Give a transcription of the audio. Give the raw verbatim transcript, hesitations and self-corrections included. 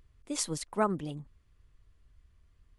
This was grumbling.